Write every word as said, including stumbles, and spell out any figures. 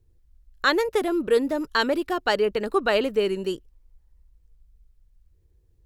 అనంతరం బృందం అమెరికా పర్యటనకు బయలుదేరింది.